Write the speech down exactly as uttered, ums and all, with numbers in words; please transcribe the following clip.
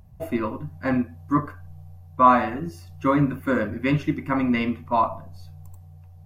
Caulfield and Brooke Byers joined the firm, eventually becoming named partners.